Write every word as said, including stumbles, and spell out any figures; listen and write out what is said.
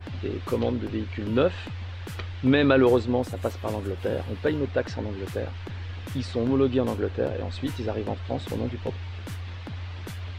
des commandes de véhicules neufs, mais malheureusement ça passe par l'Angleterre, on paye nos taxes en Angleterre, ils sont homologués en Angleterre et ensuite ils arrivent en France au nom du propriétaire.